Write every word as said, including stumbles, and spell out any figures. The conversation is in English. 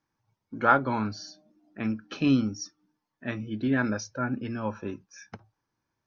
dragons and canes, and he didn't understand any of it.